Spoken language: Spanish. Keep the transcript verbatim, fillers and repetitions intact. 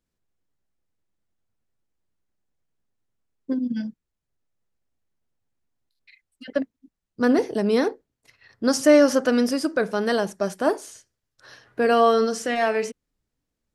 Mm. Yo tam- ¿Mande? ¿La mía? No sé, o sea, también soy súper fan de las pastas, pero no sé, a ver si